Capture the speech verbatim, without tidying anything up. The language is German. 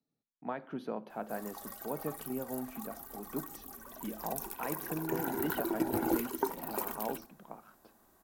Microsoft hat eine Supporterklärung für das Produkt, die auch einzelne Sicherheitsupdates herausgebracht.